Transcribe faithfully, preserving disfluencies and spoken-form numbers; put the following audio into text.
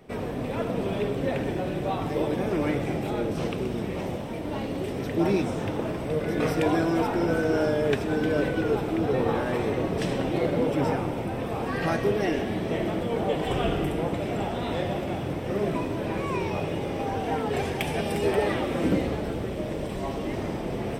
Scurino, se abbiamo lo scuro, se vediamo più lo scuro, non ci siamo. Fatto bene.